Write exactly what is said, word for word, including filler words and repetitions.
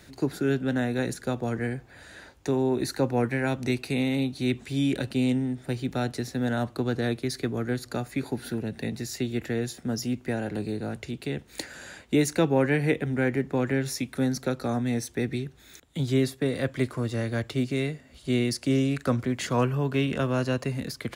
खूबसूरत बनाएगा इसका बॉर्डर। तो इसका बॉर्डर आप देखें, ये भी अगेन वही बात जैसे मैंने आपको बताया कि इसके बॉर्डर्स काफ़ी खूबसूरत हैं, जिससे ये ड्रेस मज़ीद प्यारा लगेगा। ठीक है, ये इसका बॉर्डर है, एम्ब्रॉयडर्ड बॉर्डर, सीक्वेंस का काम है इस पर भी, ये इस पर एप्लिक हो जाएगा। ठीक है, ये इसकी कंप्लीट शॉल हो गई। अब आ जाते हैं इसके